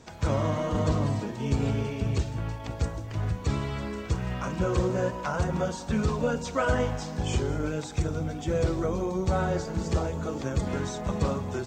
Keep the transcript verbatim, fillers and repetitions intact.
Company. I know that I must do what's right. Sure as Kilimanjaro rises like Olympus above the